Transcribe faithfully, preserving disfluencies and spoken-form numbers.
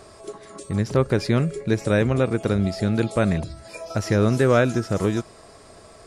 En esta ocasión les traemos la retransmisión del panel ¿Hacia dónde va el desarrollo